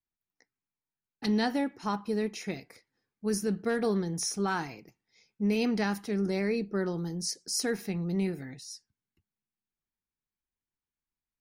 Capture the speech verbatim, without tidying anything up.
Another popular trick was the Bertelsmann Slide, named after Larry Bertelsmann's surfing maneuvers.